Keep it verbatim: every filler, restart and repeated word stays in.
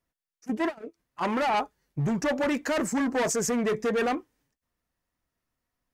সুতরাং আমরা দুটো পরীক্ষার ফুল প্রসেসিং দেখতে পেলাম।